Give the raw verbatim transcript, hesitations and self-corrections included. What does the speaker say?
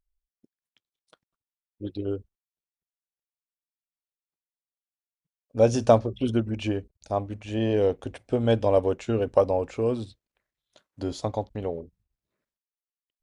Les deux. Vas-y, t'as un peu plus de budget. T'as un budget euh, que tu peux mettre dans la voiture et pas dans autre chose de cinquante mille euros.